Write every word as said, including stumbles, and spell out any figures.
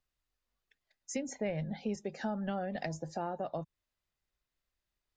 Since then, he has become known as the father of